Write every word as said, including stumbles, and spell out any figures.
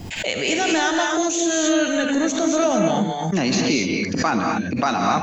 Ε, είδαμε άμαχους νεκρούς στον δρόμο. Ναι, ισχύει. Πάνε, πάνε.